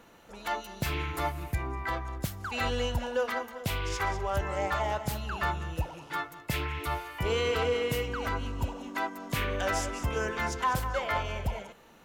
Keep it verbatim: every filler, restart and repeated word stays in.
Me feeling low, so unhappy. Hey, a sweet girl is out there.